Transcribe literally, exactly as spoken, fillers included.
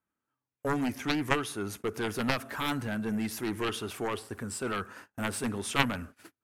Only three verses, but there's enough content in these three verses for us to consider in a single sermon.